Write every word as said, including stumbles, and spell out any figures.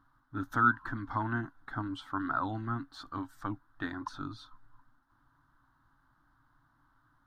The third component comes from elements of folk dances.